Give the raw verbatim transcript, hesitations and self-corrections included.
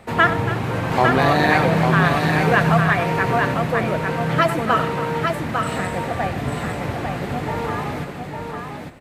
พร้อมแล้วพร้อมแล้วเวลาเข้าไปนะคะเวลาเข้าไปห้าสิบบาทห้าสิบบาทค่ะเดินเข้าไป